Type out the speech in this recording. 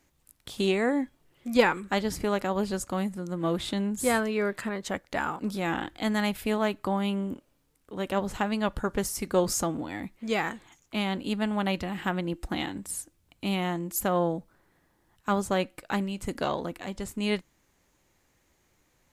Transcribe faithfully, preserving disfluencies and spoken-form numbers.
here. Yeah. I just feel like I was just going through the motions. Yeah, like you were kind of checked out. Yeah. And then I feel like going, like I was having a purpose to go somewhere. Yeah. And even when I didn't have any plans. And so I was like, I need to go. Like I just needed.